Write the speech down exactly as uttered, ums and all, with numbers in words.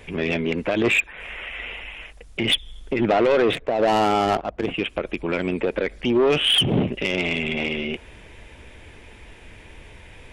medioambientales, es, el valor estaba a precios particularmente atractivos, eh,